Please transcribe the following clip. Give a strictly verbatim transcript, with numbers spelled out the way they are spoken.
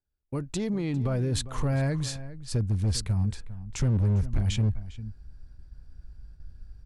"What do you mean by this, Craggs?" said the Viscount, trembling with passion.